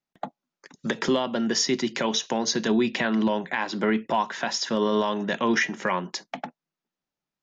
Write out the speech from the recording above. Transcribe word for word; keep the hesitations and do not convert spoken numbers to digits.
The club and the city co-sponsored a weekend-long Asbury Park Festival along the ocean front.